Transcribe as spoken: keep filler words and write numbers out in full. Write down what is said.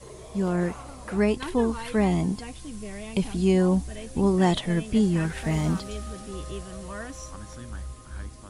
your grateful friend if you will let her be your friend. Honestly, my